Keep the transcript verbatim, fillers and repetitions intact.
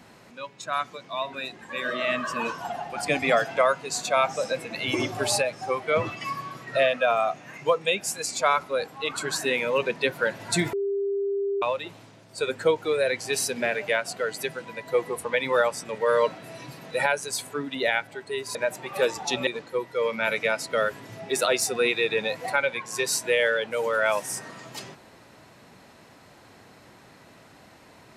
milk chocolate all the way at the very end to what's going to be our darkest chocolate. That's an eighty percent cocoa. And uh, what makes this chocolate interesting and a little bit different, two quality. So the cocoa that exists in Madagascar is different than the cocoa from anywhere else in the world. It has this fruity aftertaste, and that's because genetically the cocoa in Madagascar is isolated and it kind of exists there and nowhere else.